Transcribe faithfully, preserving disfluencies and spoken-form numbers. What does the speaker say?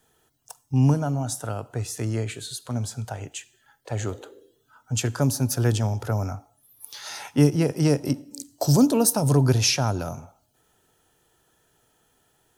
mâna noastră peste ei și să spunem, sunt aici, te ajut. Încercăm să înțelegem împreună. E, e, e, cuvântul ăsta vreo greșeală